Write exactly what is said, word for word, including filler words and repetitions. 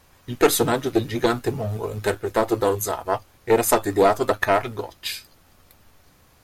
Il personaggio del gigante mongolo interpretato da Ozawa era stato ideato da Karl Gotch.